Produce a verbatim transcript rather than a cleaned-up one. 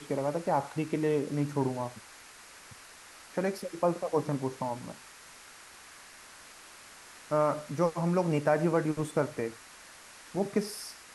के रखा था कि आखिरी के लिए नहीं छोड़ूंगा। चलो एक सिंपल सा क्वेश्चन पूछता हूँ अब मैं। अ, जो हम लोग नेताजी वर्ड यूज करते, वो किस